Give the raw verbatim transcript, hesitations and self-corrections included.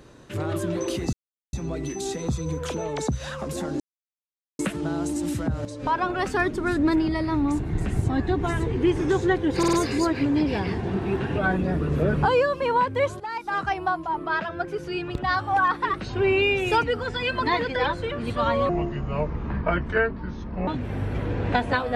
Rhymes in the kitchen while you're changing your clothes. I'm turning smiles to frowns. Parang Resort World Manila lang, oh. Oh, ito parang, this looks like Resort World Manila. Ayun, may water slide. Okay, ma'am, parang magsiswimming na ako, ah. Sweet. Sabi ko sa'yo, magpulo tayo swim. Hindi pa kaya. I can't escape.